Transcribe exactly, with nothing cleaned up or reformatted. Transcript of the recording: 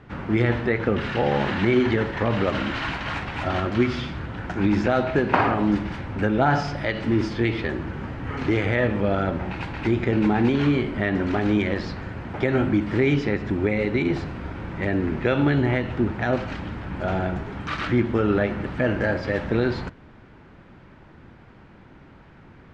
We have tackled four major problems uh, which resulted from the last administration. They have uh, taken money, and the money has cannot be traced as to where it is, and government had to help uh, people like the Felda settlers